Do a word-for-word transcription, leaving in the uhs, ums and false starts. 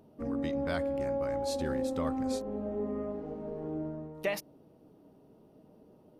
We're beaten back again by a mysterious darkness. Des-